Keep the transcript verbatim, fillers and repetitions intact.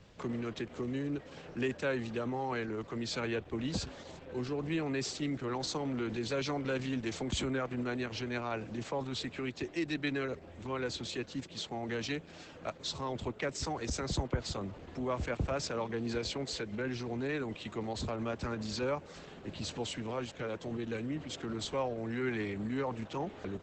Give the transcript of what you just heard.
Communauté de communes, l'État évidemment et le commissariat de police. Aujourd'hui, on estime que l'ensemble des agents de la ville, des fonctionnaires d'une manière générale, des forces de sécurité et des bénévoles associatifs qui seront engagés, sera entre quatre cents et cinq cents personnes. Pouvoir faire face à l'organisation de cette belle journée, donc qui commencera le matin à dix heures et qui se poursuivra jusqu'à la tombée de la nuit, puisque le soir auront lieu les lueurs du temps.